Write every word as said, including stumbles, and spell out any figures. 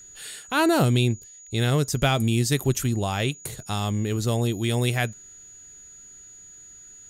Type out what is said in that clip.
I don't know. I mean, you know, it's about music, which we like. Um, it was only, we only had